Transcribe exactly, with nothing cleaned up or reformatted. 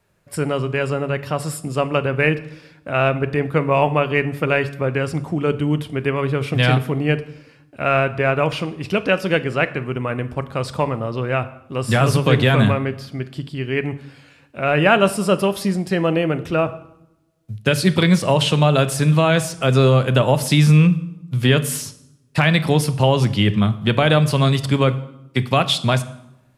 Also der ist einer der krassesten Sammler der Welt. Äh, mit dem können wir auch mal reden vielleicht, weil der ist ein cooler Dude, mit dem habe ich auch schon ja. telefoniert. Äh, der hat auch schon, ich glaube, der hat sogar gesagt, er würde mal in den Podcast kommen. Also ja, lass uns ja, auf jeden gerne. Fall mal mit, mit Kiki reden. Äh, ja, lass das als Off-Season-Thema nehmen, klar. Das übrigens auch schon mal als Hinweis, also in der Off-Season wird es keine große Pause geben. Wir beide haben zwar noch nicht drüber gequatscht, meist